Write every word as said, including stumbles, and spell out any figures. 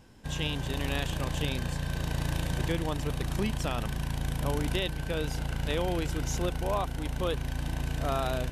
Change international chains, the good ones with the cleats on them. Oh, we did, because they always would slip off. We put uh,